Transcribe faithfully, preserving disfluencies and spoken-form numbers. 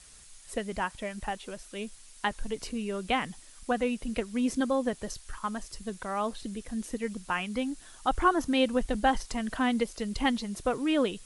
said the doctor impetuously. "I put it to you again, whether you think it reasonable that this promise to the girl should be considered binding, a promise made with the best and kindest intentions, but really,